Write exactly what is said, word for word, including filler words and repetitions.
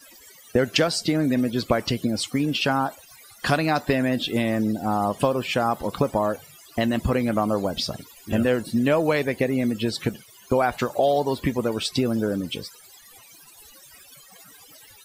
They're just stealing the images by taking a screenshot, cutting out the image in uh, Photoshop or clip art, and then putting it on their website. Yeah. And there's no way that Getty Images could go after all those people that were stealing their images.